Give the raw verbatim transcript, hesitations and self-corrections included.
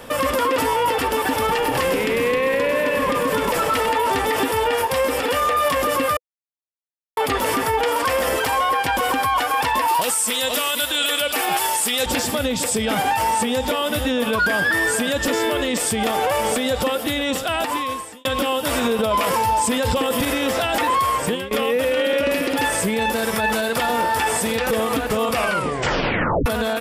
سیه چشمانش سیاه سیه جان دل ربا سیه چشمانش سیاه سیه قادریش عزیز سیه جان دل ربا سیه قادریش عزیز سیه سیه نرم نرم سیه توم توم